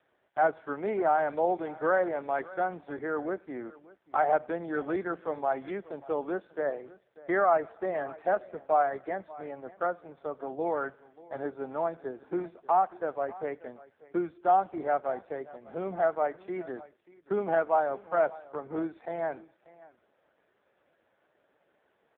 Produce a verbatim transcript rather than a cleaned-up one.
As for me, I am old and gray, and my sons are here with you. I have been your leader from my youth until this day. Here I stand, testify against me in the presence of the Lord and his anointed. Whose ox have I taken? Whose donkey have I taken? Whom have I cheated? Whom have I oppressed? From whose hand